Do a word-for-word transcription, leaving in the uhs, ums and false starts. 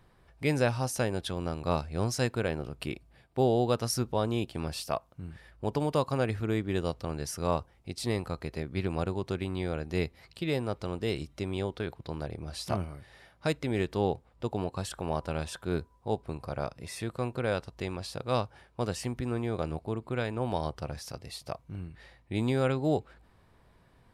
現在はっさいの長男がよんさいくらいの時、某大型スーパーに行きました。もともとはかなり古いビルだったのですが、いちねんかけてビル丸ごとリニューアルで綺麗になったので行ってみようということになりました。はいはい、入ってみるとどこもかしこも新しく、オープンからいっしゅうかんくらいは経っていましたが、まだ新品の匂いが残るくらいの真新しさでした。うん、リニューアル後、